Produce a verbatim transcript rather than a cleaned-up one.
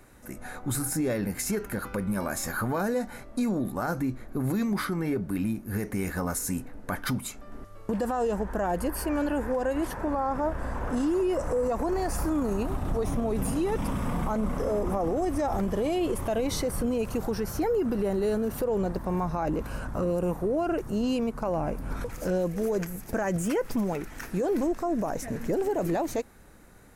У сацыяльных сетках паднялася хваля, і ўлады вымушаныя былі гэтыя галасы пачуць. Будаваў яго прадзед Семён Рыгорович Кулага і ягоныя сыны. Вось мой дзед, Анд... Володя, Андрэй і старэйшыя сыны, якіх уже сем'і былі, але яны ўсё роўна дапамагалі. Рыгор і Мікалай. Бо прадзед мой, ён быў каўбаснік, ён вырабляў всякие.